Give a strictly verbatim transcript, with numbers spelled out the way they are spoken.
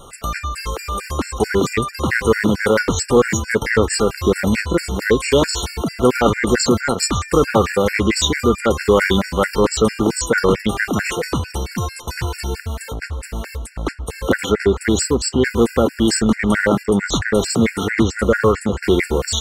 Главы государств продолжают беседу по актуальным вопросам двусторонних отношений. Также в их присутствии был подписан меморандум о скоростных железнодорожных перевозках.